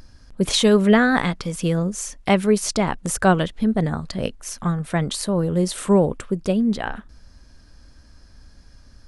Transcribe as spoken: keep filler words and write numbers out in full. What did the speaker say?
With Chauvelin at his heels, every step the Scarlet Pimpernel takes on French soil is fraught with danger.